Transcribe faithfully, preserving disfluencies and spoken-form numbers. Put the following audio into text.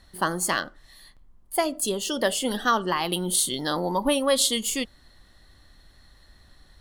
方向。在结束的讯号来临时呢，我们会因为失去